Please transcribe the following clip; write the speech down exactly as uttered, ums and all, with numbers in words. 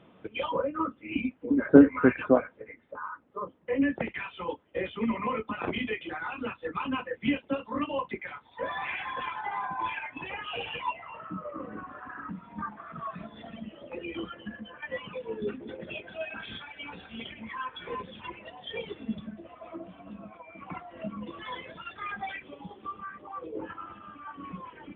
Bueno, sí, una semana para ser exactos. En este caso, es un honor para mí declarar la semana de fiestas robóticas.